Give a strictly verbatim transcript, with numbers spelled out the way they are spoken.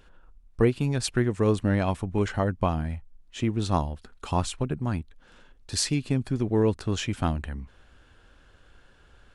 Breaking a sprig of rosemary off a bush hard by, she resolved, cost what it might, to seek him through the world till she found him.